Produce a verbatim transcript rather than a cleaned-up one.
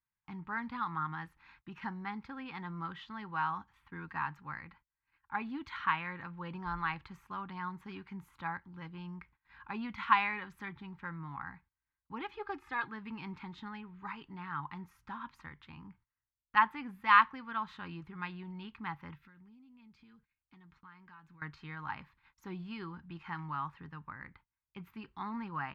And burnt out mamas become mentally and emotionally well through God's word. Are you tired of waiting on life to slow down so you can start living? Are you tired of searching for more? What if you could start living intentionally right now and stop searching? That's exactly what I'll show you through my unique method for leaning into and applying God's word to your life so you become well through the word. It's the only way